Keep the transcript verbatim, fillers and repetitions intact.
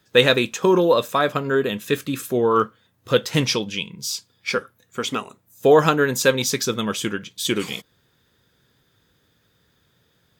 They have a total of five hundred fifty-four potential genes. Sure, for smelling. four hundred seventy-six of them are pseudo- pseudogenes.